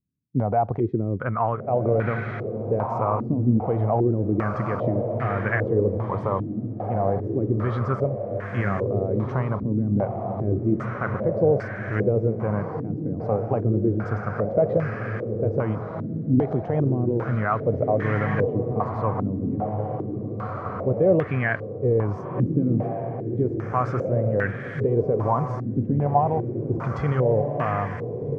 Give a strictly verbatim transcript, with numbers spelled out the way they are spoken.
you know, the application of an algorithm that's uh, solving the equation over and over again to get you uh, the answer you're looking for. So, you know, it's like a vision system. You know, uh, you train a program that has these hyperpixels. If it doesn't, then it has failed. So it's like on the vision system for inspection. That's how you, you basically train the model and your output is the algorithm that you process over and over again. What they're looking at is, instead of just processing your data set once to train your model, is continual um,